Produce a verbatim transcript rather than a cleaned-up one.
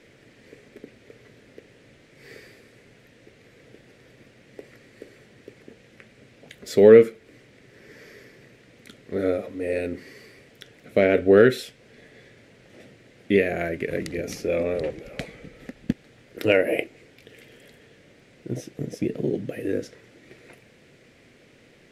Sort of. Oh man, if I had worse, yeah, I, I guess so. I don't know. All right, let's let's get a little bite of this.